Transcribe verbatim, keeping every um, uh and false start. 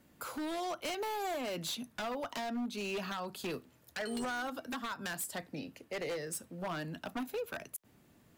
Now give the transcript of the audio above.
Cool image. O M G, how cute. I love the hot mess technique. It is one of my favorites.